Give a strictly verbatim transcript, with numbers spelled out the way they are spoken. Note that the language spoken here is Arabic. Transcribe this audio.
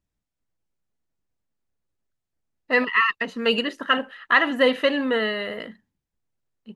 فاهم؟ ع- عشان ما يجيلوش تخلف، عارف زي فيلم آه،